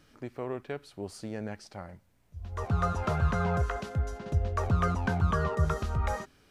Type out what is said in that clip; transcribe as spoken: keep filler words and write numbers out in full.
Photo Tips. We'll see you next time.